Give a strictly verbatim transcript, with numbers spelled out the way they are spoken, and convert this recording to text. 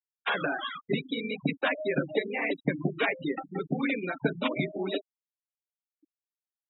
Ада, реки Микитаки разгоняясь как Бугатти. Мы курим на ходу и улиц.